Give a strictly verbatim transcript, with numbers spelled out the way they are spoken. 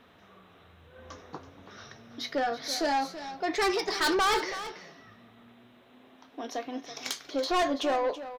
Let's go. So, I'm gonna try and hit the handbag. One second. So it's like the jolt.